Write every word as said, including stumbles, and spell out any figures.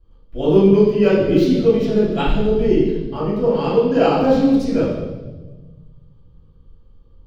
পদোন্নতি আর বেশি কমিশনের কাঠামো পেয়ে আমি তো আনন্দে আকাশে উঠছিলাম।